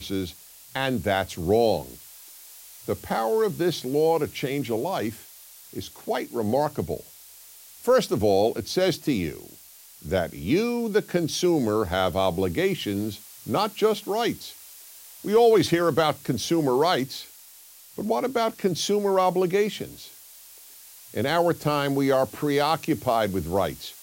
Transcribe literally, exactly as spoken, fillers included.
and that's wrong. The power of this law to change a life is quite remarkable. First of all, it says to you that you, the consumer, have obligations, not just rights. We always hear about consumer rights, but what about consumer obligations? In our time, we are preoccupied with rights.